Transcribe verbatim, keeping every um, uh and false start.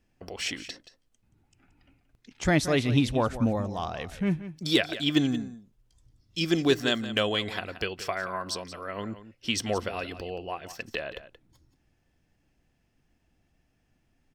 Shoot. Translation, he's worth more alive. yeah, yeah, even even with them knowing how to build firearms on their own, he's more valuable alive than dead.